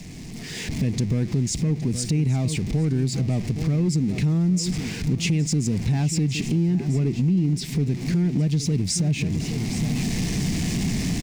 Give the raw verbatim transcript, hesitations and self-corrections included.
Bente Birkeland spoke with State House reporters about the pros and the cons, the chances of passage, and what it means for the current legislative session.